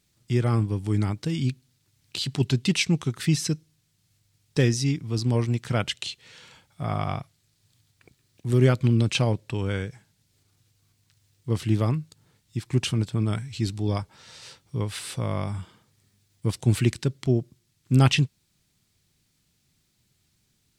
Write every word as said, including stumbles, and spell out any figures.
Иран във войната и хипотетично какви са тези възможни крачки. А, вероятно началото е в Ливан и включването на Хизбула в, а, в конфликта по начин,